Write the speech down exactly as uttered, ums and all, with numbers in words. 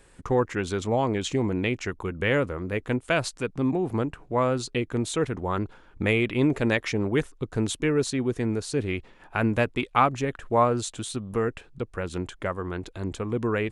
tortures as long as human nature could bear them, they confessed that the movement was a concerted one, made in connection with a conspiracy within the city, and that the object was to subvert the present government and to liberate